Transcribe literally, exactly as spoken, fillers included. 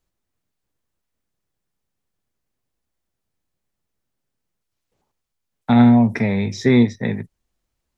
Ah, ok, sí, sí.